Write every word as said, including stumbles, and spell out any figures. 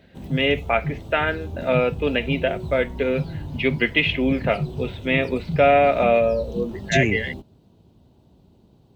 में पाकिस्तान अ, तो नहीं था बट जो ब्रिटिश रूल था उसमें उसका अ, वो दिखाया जी। गया है।